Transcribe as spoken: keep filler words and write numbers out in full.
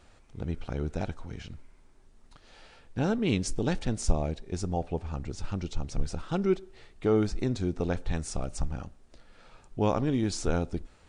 Let me play with that equation. Now that means the left-hand side is a multiple of one hundred. It's one hundred times something. So one hundred goes into the left-hand side somehow. Well, I'm going to use uh, the